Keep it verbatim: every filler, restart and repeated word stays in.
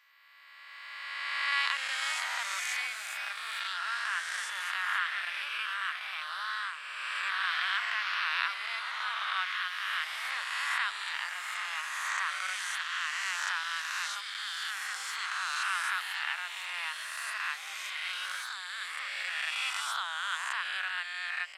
จากเยอรมนี